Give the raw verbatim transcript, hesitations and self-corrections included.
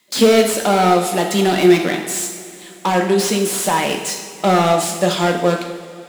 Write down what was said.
Kids of Latino immigrants are losing sight of the hard work